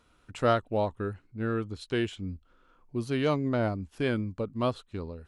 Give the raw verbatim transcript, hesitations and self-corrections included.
A track walker near the station was a young man, thin but muscular.